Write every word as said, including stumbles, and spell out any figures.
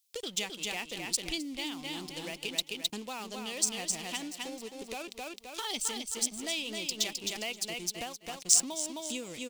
Little Jackie Gaffin was pinned down under the wreckage, and while the nurse had her hands full with the goat, Hyacinth was laying into Jackie's legs with his belt like a small fury.